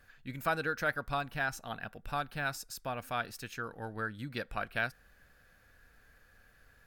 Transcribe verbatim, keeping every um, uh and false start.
You can find the Dirt Tracker podcast on Apple Podcasts, Spotify, Stitcher, or where you get podcasts.